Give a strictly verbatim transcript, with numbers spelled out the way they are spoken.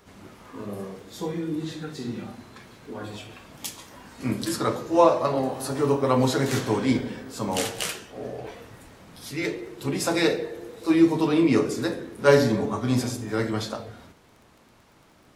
そういう認識が地にはおありでしょうか。うん、ですからここはあの先ほどから申し上げている通り、その切り取り下げということの意味をですね、大臣にも確認させていただきました。